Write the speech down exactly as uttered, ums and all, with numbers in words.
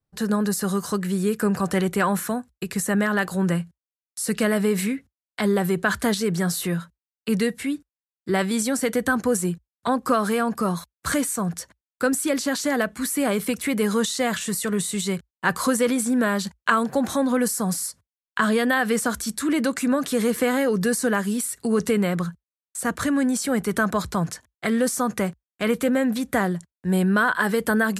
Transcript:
tenant de se recroqueviller comme quand elle était enfant et que sa mère la grondait. Ce qu'elle avait vu, elle l'avait partagé bien sûr. Et depuis, la vision s'était imposée, encore et encore, pressante, comme si elle cherchait à la pousser à effectuer des recherches sur le sujet, à creuser les images, à en comprendre le sens. Ariana avait sorti tous les documents qui référaient aux deux Solaris ou aux ténèbres. Sa prémonition était importante, elle le sentait, elle était même vitale, mais Ma avait un argument